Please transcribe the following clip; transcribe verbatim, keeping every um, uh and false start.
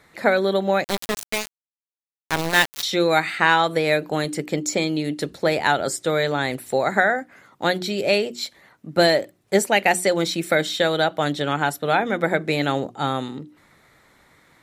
her a little more interesting. I'm not sure how they are going to continue to play out a storyline for her on G H, but it's like I said when she first showed up on General Hospital. I remember her being on um,